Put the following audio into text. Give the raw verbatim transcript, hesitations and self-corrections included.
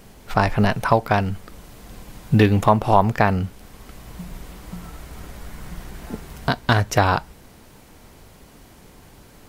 ฝ่ายขนาดเท่ากันดึงพร้อมๆกันอาจจะ